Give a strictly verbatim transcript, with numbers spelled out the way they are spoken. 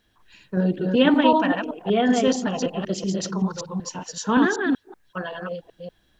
Te doy tu tiempo para que pienses, para que tú te sientes cómodo con esa persona, con la que